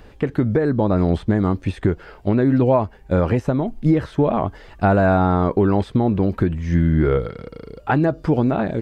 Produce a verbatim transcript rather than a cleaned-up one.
quelques belles bandes annonces même, hein, puisque on a eu le droit euh, récemment, hier soir, à la, au lancement donc du euh, Annapurna,